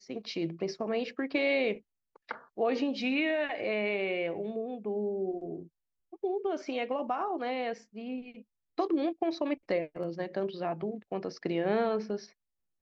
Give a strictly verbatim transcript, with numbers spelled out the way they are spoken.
sentido, principalmente porque hoje em dia é, o mundo, o mundo assim é global, né? E todo mundo consome telas, né? Tanto os adultos quanto as crianças.